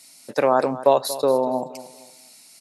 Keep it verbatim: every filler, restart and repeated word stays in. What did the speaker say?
trovare un posto